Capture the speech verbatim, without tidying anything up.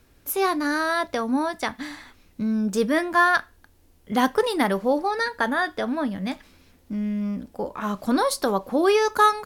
つやなーって思うじゃん。うん、自分が楽になる方法なんかなって思うよね。うん、こう、あ、この人はこういう考